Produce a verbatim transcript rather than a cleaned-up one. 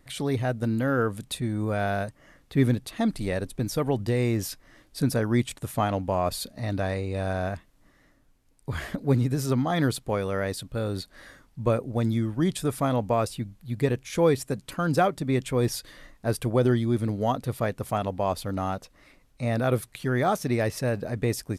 actually had the nerve to uh, to even attempt yet. It's been several days since I reached the final boss, and I uh, when you this is a minor spoiler, I suppose, but when you reach the final boss, you you get a choice that turns out to be a choice as to whether you even want to fight the final boss or not. And out of curiosity, I said I basically